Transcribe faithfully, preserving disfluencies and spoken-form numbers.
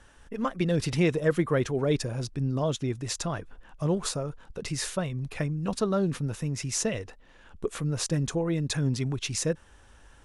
It might be noted here that every great orator has been largely of this type, and also that his fame came not alone from the things he said, but from the stentorian tones in which he said